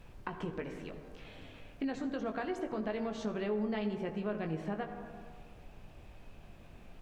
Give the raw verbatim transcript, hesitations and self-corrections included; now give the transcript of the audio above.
¿A qué precio? En Asuntos Locales te contaremos sobre una iniciativa organizada